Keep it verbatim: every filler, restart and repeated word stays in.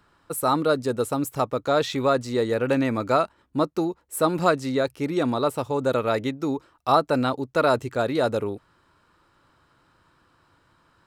ಸಾಮ್ರಾಜ್ಯದ ಸಂಸ್ಥಾಪಕ ಶಿವಾಜಿಯ ಎರಡನೇ ಮಗ ಮತ್ತು ಸಂಭಾಜಿಯ ಕಿರಿಯ ಮಲಸಹೋದರರಾಗಿದ್ದು, ಆತನ ಉತ್ತರಾಧಿಕಾರಿಯಾದರು.